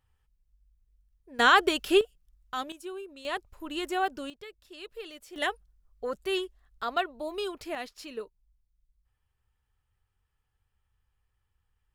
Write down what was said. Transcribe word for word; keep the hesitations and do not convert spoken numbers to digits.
না দেখেই আমি যে ওই মেয়াদ ফুরিয়ে যাওয়া দইটা খেয়ে ফেলেছিলাম, ওতেই আমার বমি উঠে আসছিল।